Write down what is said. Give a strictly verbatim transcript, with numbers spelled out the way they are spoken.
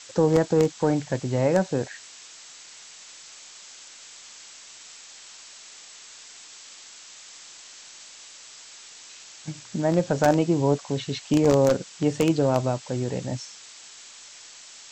तो गया तो एक पॉइंट कट जाएगा फिर। मैंने फंसाने की बहुत कोशिश की और ये सही जवाब है आपका, यूरेनस।